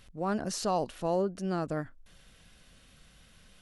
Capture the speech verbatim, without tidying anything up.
One assault followed another.